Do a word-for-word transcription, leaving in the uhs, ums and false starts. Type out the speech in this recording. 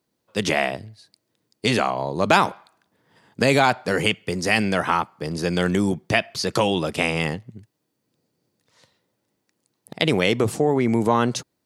the Jazz is all about. They got their hippins and their hoppins and their new Pepsi-Cola can. Anyway, before we move on to